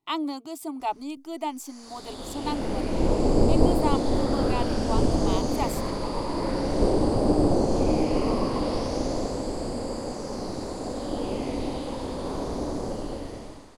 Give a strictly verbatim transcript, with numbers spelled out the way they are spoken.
आंनो गोसोम गाबनि गोदानसिन मडेलखौसो नांगौमोन। बे गोजाम गोमो गारिखौ आंनो मानो जासिदों?